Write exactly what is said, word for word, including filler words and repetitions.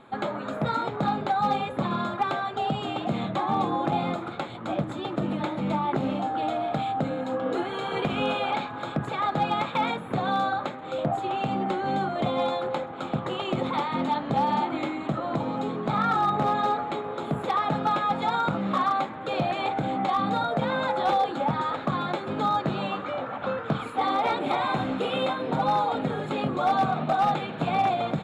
모두 지워버릴게.